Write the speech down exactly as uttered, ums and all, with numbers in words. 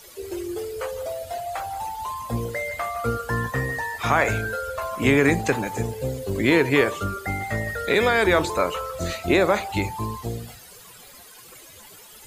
Hæ, ég er internetið og ég er hér. Eiginlega er ég alls staðar. Ef ekki